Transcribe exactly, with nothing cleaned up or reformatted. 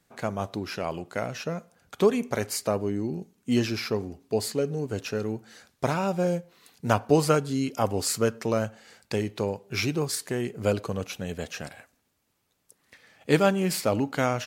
Marka, Matúša a Lukáša, ktorí predstavujú Ježišovu poslednú večeru práve na pozadí a vo svetle tejto židovskej veľkonočnej večere. Evanjelista Lukáš